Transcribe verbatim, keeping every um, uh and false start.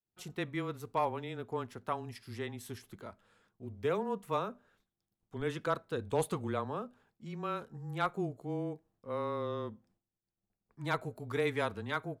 че те биват запалвани на клон черта унищожени също така. Отделно от това, понеже картата е доста голяма, има няколко, а, няколко грейвярда, няколко